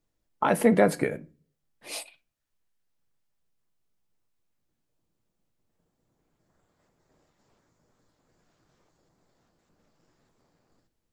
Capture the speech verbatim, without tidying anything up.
I think that's good.